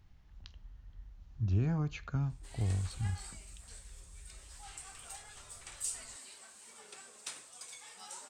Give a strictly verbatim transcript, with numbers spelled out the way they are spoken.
девочка космос.